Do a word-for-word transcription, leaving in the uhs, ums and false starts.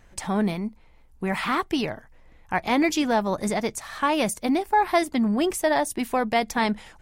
melatonin, we're happier. Our energy level is at its highest, and if our husband winks at us before bedtime,